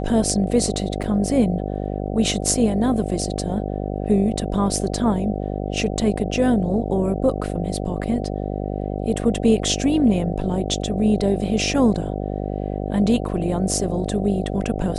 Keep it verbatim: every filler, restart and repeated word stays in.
person visited comes in, we should see another visitor who, to pass the time, should take a journal or a book from his pocket. It would be extremely impolite to read over his shoulder, and equally uncivil to read what a person